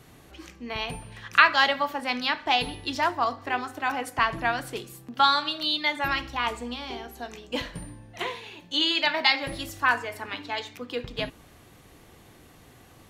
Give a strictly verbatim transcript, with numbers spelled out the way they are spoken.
né? Agora eu vou fazer a minha pele e já volto pra mostrar o resultado pra vocês. Bom, meninas, a maquiagem é essa, amiga. E, na verdade, eu quis fazer essa maquiagem porque eu queria